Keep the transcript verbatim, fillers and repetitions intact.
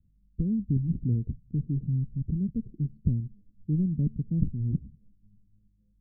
Don't be misled to see how mathematics is done even by professionals.